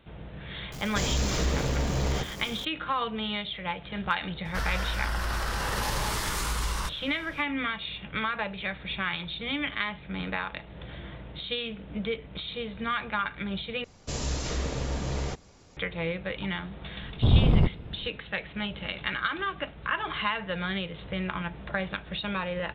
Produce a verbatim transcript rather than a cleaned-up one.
And like she and she called me yesterday to invite me to her baby shower. She never came to my sh my baby shower for Cheyenne. She didn't even ask me about it. She did. She's not got me. She didn't her to, but you know, she's she expects me to, and I'm not. I don't have the money to spend on a present for somebody that